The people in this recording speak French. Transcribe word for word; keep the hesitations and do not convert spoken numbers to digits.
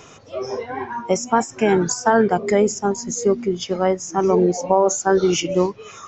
Espace Ken, salle d'accueil, salle socio-culturelle, salle omnisports, salle de judo,